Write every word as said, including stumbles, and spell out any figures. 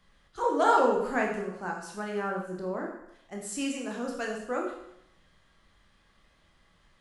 "Hello!" cried Little Klaus, running out of the door and seizing the host by the throat.